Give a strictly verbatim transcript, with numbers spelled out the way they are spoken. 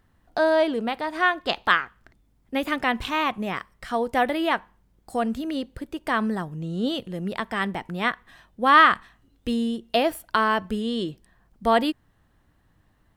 เอยหรือแม้กระทั่งแกะปากในทางการแพทย์เนี่ยเขาจะเรียกคนที่มีพฤติกรรมเหล่านี้หรือมีอาการแบบนี้ว่า บี เอฟ อาร์ บี body